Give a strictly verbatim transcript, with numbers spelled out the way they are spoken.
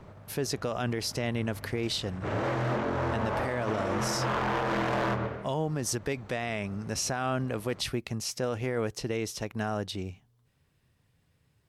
physical understanding of creation and the parallels. Om is the Big Bang, the sound of which we can still hear with today's technology.